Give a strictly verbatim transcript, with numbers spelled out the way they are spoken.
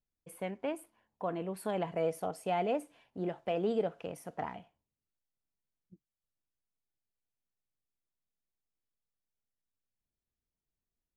adolescentes con el uso de las redes sociales y los peligros que eso trae.